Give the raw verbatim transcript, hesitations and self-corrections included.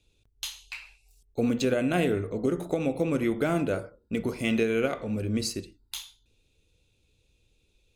Omugyera Nile ogurikukomoka omuri Uganda niguhenderera omuri Misiri.